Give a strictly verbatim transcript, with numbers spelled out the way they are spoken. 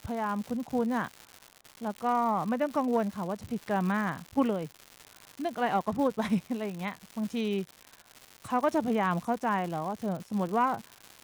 พยายามคุ้นๆอ่ะแล้วก็ไม่ต้องกังวลค่ะว่าจะผิดกราม่าพูดเลยนึกอะไรออกก็พูดไป อะไรอย่างเงี้ยบางทีเขาก็จะพยายามเข้าใจแล้วว่าเธอสมมติว่า